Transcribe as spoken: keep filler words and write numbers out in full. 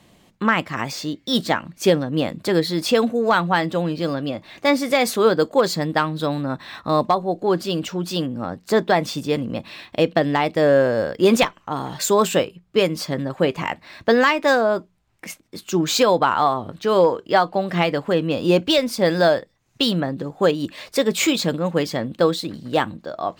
麦卡锡议长见了面，这个是千呼万唤，终于见了面。但是在所有的过程当中呢，呃，包括过境出境啊、呃、这段期间里面，哎，本来的演讲啊、呃、缩水变成了会谈，本来的主秀吧，哦，就要公开的会面也变成了闭门的会议，这个去程跟回程都是一样的哦。